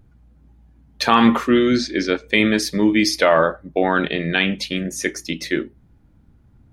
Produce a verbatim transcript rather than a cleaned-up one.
Tom Cruise is a famous movie star born in nineteen sixty-two.